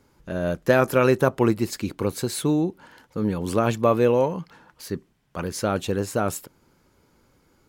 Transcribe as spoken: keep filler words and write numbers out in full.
Teatralita politických procesů, to mě obzvlášť bavilo, asi padesát šedesát